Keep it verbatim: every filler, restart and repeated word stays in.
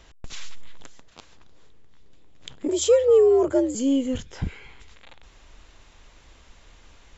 вечерний ургант зиверт